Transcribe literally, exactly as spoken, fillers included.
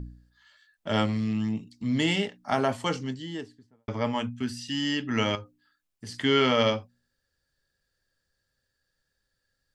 Hem, mais à la fois, je me dis: «Est-ce que ça va vraiment être possible?» Est-ce que, heu